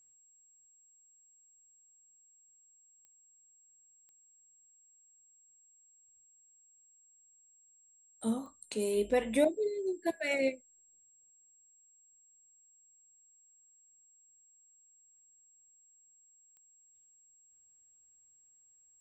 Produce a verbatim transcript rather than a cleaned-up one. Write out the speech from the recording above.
Ok, pero yo nunca me...